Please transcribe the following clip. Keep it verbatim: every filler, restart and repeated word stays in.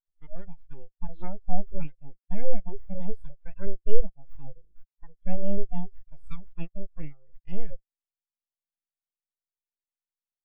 Notify has your code market area destination for unbeatable sightings, from premium decks to self-parking flowers, and